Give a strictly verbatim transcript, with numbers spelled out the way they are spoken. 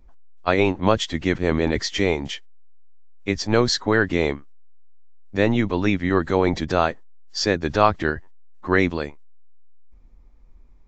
I ain't much to give him in exchange. It's no square game. Then you believe you're going to die, said the doctor, gravely.